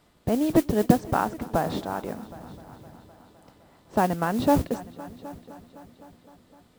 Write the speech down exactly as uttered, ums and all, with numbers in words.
Benny betritt das Basketballstadion. Seine Mannschaft ist